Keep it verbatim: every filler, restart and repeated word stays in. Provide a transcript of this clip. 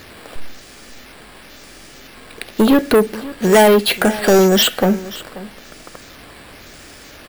ютуб заячка солнышко.